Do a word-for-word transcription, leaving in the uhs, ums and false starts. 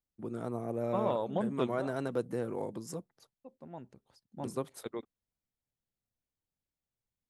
بناء على اه مهمة منطق معينة بقى. انا بديها له. اه بالظبط. بالظبط، منطق منطق بالظبط. حلو.